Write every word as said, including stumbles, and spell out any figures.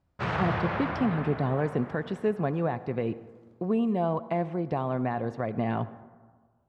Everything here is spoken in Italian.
Up to fifteen hundred dollars in purchases when you activate. We know every dollar matters right now.